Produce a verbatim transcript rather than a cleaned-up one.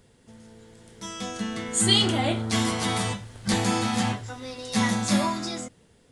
Sing, Kate.